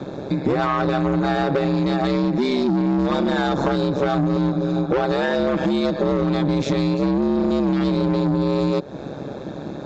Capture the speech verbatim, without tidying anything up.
يعلم ما بين أيديهم وما خلفهم ولا يحيطون بشيء من علمه